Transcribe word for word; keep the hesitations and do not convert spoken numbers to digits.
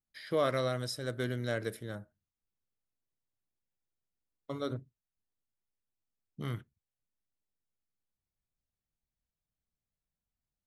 Şu aralar mesela bölümlerde filan. Anladım. Hı.